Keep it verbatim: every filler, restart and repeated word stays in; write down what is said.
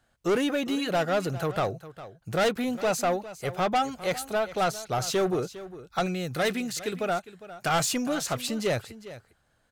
ओरैबायदि रागा जोंथावथाव, ड्राइभिं क्लासाव एफाबां एक्सट्रा क्लास लासेयावबो आंनि ड्राइभिं स्किलफोरा दासिमबो साबसिन जायाखै।